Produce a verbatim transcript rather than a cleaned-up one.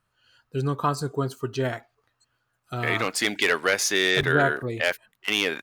There's no consequence for Jack. Uh, yeah, you don't see him get arrested exactly. or F- any of